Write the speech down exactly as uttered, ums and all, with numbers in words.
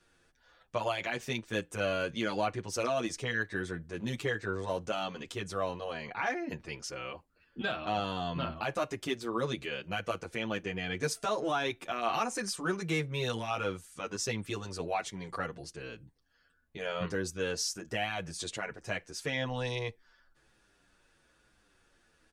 But like, I think that uh, you know, a lot of people said, "Oh, these characters are the new characters are all dumb and the kids are all annoying." I didn't think so. No, um, no. I thought the kids were really good, and I thought the family dynamic. This felt like, uh, honestly, this really gave me a lot of uh, the same feelings of watching The Incredibles did. You know, mm-hmm. there's this the dad that's just trying to protect his family.